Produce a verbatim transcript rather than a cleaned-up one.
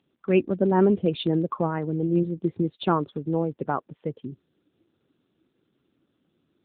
Great were the lamentation and the cry when the news of this mischance was noised about the city.